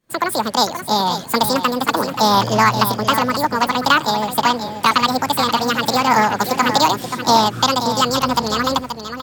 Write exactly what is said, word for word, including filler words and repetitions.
son conocidos entre ellos, eh, son vecinos también de esta comuna. Eh, lo, las circunstancias, los motivos, como vuelvo a reiterar, eh, se pueden trabajar varias hipótesis entre líneas anteriores o, o conflictos anteriores, eh, pero en definitiva, mientras no terminemos la